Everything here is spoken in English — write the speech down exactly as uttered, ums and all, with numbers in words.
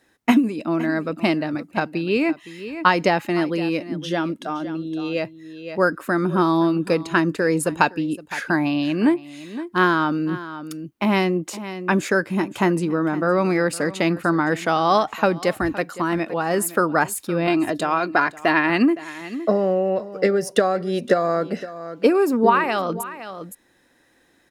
am the owner of a pandemic puppy. I definitely jumped on the work from home, good time to raise a puppy train. Um, and I'm sure Kenzie remember when we were searching for Marshall, how different the climate was for rescuing a dog back then. Oh, it was dog eat dog. It was wild.